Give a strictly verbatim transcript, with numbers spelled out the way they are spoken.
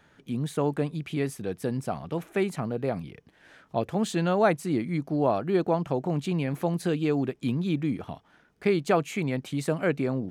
营收跟 E P S 的增长、啊、都非常的亮眼、哦、同时呢，外资也预估啊，略光投控今年封测业务的盈利率、啊、可以较去年提升 二点五